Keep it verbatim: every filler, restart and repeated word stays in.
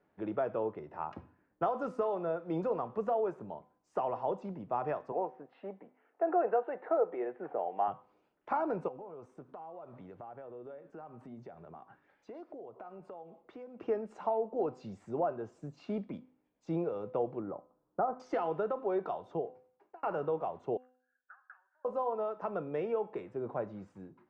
个礼拜都有给他。然后这时候呢，民众党不知道为什么少了好几笔发票，总共十七笔。但各位你知道最特别的是什么吗？他们总共有十八万笔的发票，对不对？这是他们自己讲的嘛。结果当中偏偏超过几十万的十七笔金额都不拢，然后小的都不会搞错，大的都搞错。然后搞错之后呢，他们没有给这个会计师，